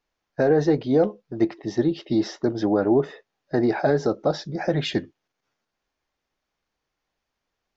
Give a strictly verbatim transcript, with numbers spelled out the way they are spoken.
Arraz-agi deg tezrigt-is tamezwarut ad iḥaz aṭas n yiḥricen.